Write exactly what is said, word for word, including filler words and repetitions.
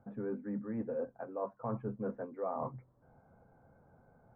to his rebreather and lost consciousness and drowned.